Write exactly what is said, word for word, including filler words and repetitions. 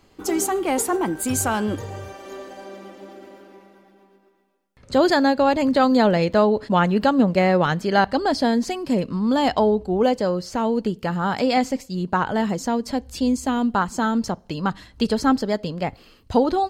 最新嘅新聞資訊。早晨啊，各位聽眾，又嚟到環宇金融嘅環節啦。咁啊，上星期五咧，澳股咧就收跌噶吓 ，A S X 二百咧係收七千三百三十點啊，跌咗三十一點嘅。普通